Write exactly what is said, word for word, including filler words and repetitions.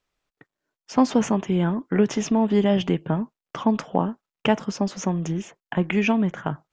cent soixante et un lotissement Village des Pins, trente-trois, quatre cent soixante-dix à Gujan-Mestras